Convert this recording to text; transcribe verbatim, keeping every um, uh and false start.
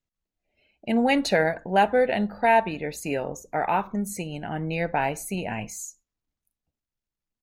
In winter, leopard and crab-eater seals are often seen on nearby sea ice.